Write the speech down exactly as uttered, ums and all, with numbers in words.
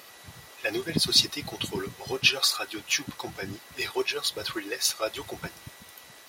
La nouvelle société contrôle Rogers Radio Tube Company et Rogers Batteryless Radio Company.